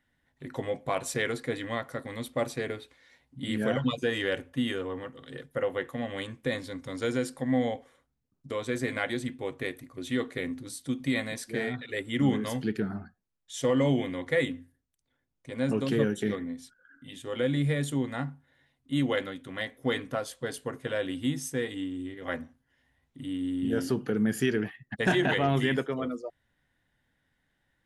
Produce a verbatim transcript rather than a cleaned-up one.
eh, como parceros, que decimos acá, con unos parceros, y fue lo Ya. más de divertido, fue eh, pero fue como muy intenso. Entonces es como dos escenarios hipotéticos, ¿sí o qué? Entonces tú tienes que Ya. elegir A ver, uno, explícame. solo uno, ¿ok? Tienes Ok, dos ok. opciones y solo eliges una, y bueno, y tú me cuentas pues por qué la elegiste y bueno, Ya y súper, me sirve. te sirve, Vamos viendo cómo listo. nos va.